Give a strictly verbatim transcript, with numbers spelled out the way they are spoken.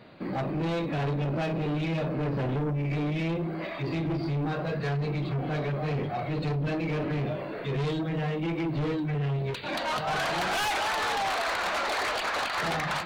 अपने कार्यकर्ता के लिए, अपने सहयोगी के लिए किसी भी सीमा तक जाने की चिंता करते हैं। अपनी चिंता नहीं करते कि रेल में जाएंगे कि जेल में जाएंगे।